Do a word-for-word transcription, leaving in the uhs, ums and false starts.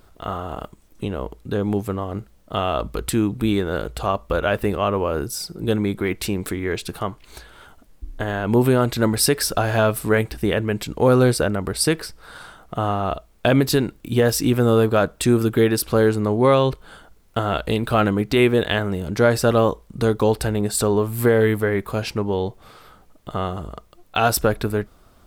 uh, you know, they're moving on. Uh, but to be in the top, but I think Ottawa is going to be a great team for years to come. Uh, moving on to number six, I have ranked the Edmonton Oilers at number six. Uh, Edmonton, yes, even though they've got two of the greatest players in the world, uh, in Connor McDavid and Leon Draisaitl, their goaltending is still a very, very questionable uh, aspect of their.